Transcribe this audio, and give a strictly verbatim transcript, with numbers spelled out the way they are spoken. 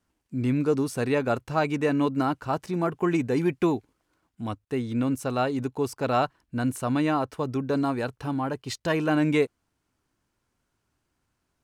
ನಿಮ್ಗದು ಸರ್ಯಾಗ್ ಅರ್ಥ ಆಗಿದೆ ಅನ್ನೋದ್ನ ಖಾತ್ರಿ ಮಾಡ್ಕೊಳಿ ದಯ್ವಿಟ್ಟು. ಮತ್ತೆ ಇನ್ನೊಂದ್ಸಲ ಇದ್ಕೋಸ್ಕರ ನನ್ ಸಮಯ ಅಥ್ವಾ ದುಡ್ಡನ್ನ ವ್ಯರ್ಥ ಮಾಡಕ್ಕಿಷ್ಟ ಇಲ್ಲ ನಂಗೆ.